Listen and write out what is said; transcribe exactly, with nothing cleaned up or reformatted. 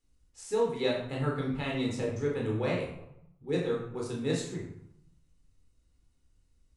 Sylvia and her companions had driven away. Whither was a mystery.